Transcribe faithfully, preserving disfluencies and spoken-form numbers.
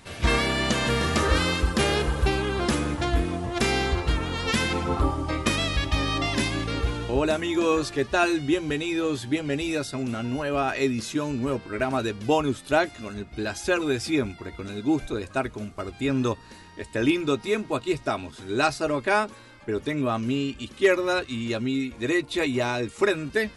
Hola amigos, ¿qué tal? Bienvenidos, bienvenidas a una nueva edición, nuevo programa de Bonus Track, con el placer de siempre, con el gusto de estar compartiendo este lindo tiempo. Aquí estamos, Lázaro acá, pero tengo a mi izquierda y a mi derecha y al frente